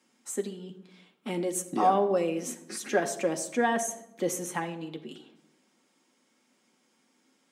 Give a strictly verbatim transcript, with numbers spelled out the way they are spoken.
and it's yeah. always stress, stress, stress. This is how you need to be.